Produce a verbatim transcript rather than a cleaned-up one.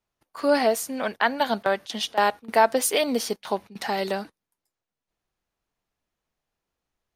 Kurhessen und anderen deutschen Staaten gab es ähnliche Truppenteile.